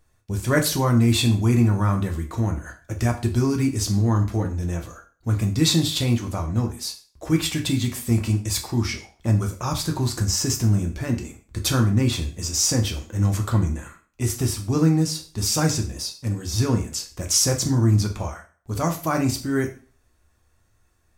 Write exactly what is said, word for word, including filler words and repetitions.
With threats to our nation waiting around every corner, adaptability is more important than ever. When conditions change without notice, quick strategic thinking is crucial, and with obstacles consistently impending, determination is essential in overcoming them. It's this willingness, decisiveness, and resilience that sets Marines apart. With our fighting spirit,